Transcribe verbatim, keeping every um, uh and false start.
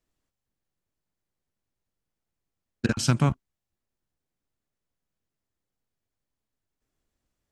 C'est sympa.